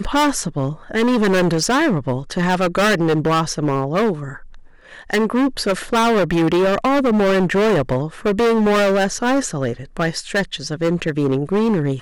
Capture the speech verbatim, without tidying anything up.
impossible and even undesirable to have a garden in blossom all over, and groups of flower beauty are all the more enjoyable for being more or less isolated by stretches of intervening greenery.